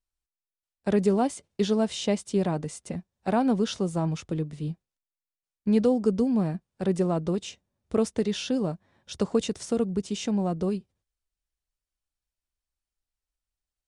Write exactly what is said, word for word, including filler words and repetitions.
Родилась и жила в счастье и радости, рано вышла замуж по любви. Недолго думая, родила дочь, просто решила, что хочет в сорок быть еще молодой.